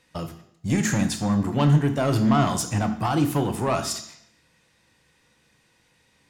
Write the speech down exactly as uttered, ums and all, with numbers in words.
of "You transformed one hundred thousand miles and a body full of rust."